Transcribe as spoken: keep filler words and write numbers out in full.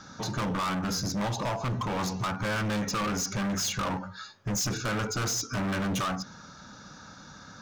Optical blindness is most often caused by perinatal ischemic stroke, encephalitis, and meningitis.